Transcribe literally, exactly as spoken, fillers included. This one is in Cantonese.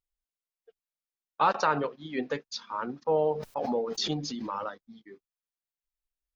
把贊育醫院的產科服務遷至瑪麗醫院